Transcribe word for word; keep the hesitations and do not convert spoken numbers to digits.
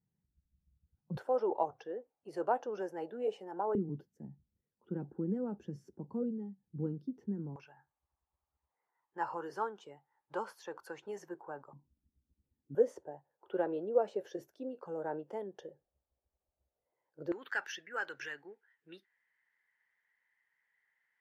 Otworzył oczy i zobaczył, że znajduje się na małej łódce, która płynęła przez spokojne, błękitne morze. Na horyzoncie dostrzegł coś niezwykłego. Wyspę, która mieniła się wszystkimi kolorami tęczy. Gdy łódka przybiła do brzegu, Mickey